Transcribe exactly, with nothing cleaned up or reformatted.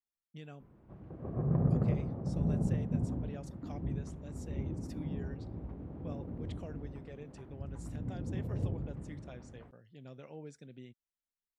you know, okay, so let's say that somebody else will copy this. Let's say it's two years. Well, which card would you get into? The one that's ten times safer or the one that's two times safer? You know, they're always going to be